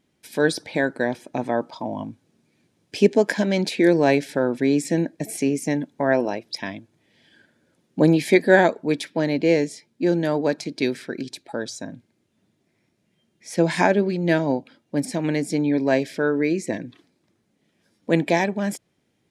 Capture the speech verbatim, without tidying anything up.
First paragraph of our poem. People come into your life for a reason, a season, or a lifetime. When you figure out which one it is, you'll know what to do for each person. So how do we know when someone is in your life for a reason? When God wants